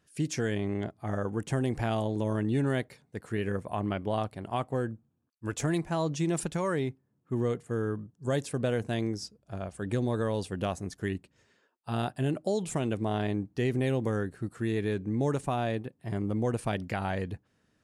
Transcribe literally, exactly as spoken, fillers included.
featuring our returning pal Lauren Unrich, the creator of On My Block and Awkward, returning pal Gina Fattori, who wrote for Writes for Better Things, uh, for Gilmore Girls, for Dawson's Creek, uh, and an old friend of mine, Dave Nadelberg, who created Mortified and the Mortified Guide.